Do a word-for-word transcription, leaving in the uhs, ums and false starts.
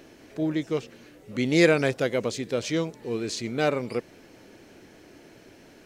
públicos vinieran a esta capacitación o designaran